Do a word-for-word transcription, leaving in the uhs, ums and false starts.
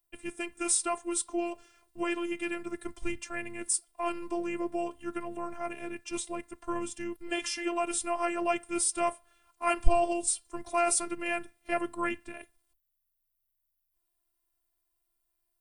If you think this stuff was cool, wait till you get into the complete training. It's unbelievable. You're going to learn how to edit just like the pros do. Make sure you let us know how you like this stuff. I'm Paul Holtz from Class on Demand. Have a great day.